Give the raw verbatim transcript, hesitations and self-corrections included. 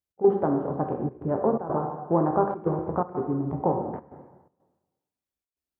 Kustannusosakeyhtiö Otava vuonna kaksituhattakaksikymmentäkolme.